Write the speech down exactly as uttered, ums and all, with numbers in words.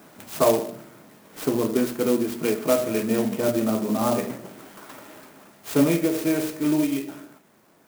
sau să vorbesc rău despre fratele meu chiar din adunare, să nu-i găsesc lui